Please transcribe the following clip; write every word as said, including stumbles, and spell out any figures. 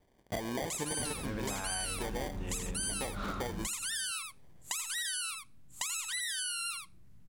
ไม่เป็นไรเย็น